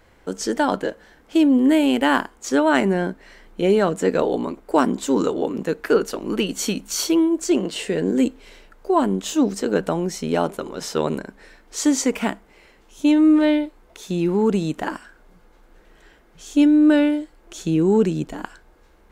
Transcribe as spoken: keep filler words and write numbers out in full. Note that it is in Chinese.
都知道的 힘내라 之外呢，也有这个我们灌注了我们的各种力气，倾尽全力。灌注这个东西要怎么说呢？试试看， 힘을 기울이다， 힘을 기울이다。